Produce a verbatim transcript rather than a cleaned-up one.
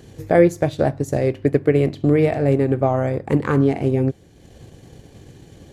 A very special episode with the brilliant Maria Elena Navarro and Anya Ayung.